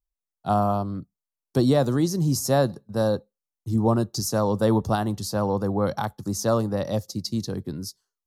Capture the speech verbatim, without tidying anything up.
Um, but yeah, the reason he said that he wanted to sell, or they were planning to sell, or they were actively selling their F T T tokens